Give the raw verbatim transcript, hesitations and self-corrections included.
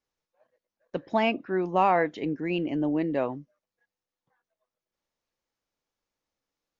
The plant grew large and green in the window.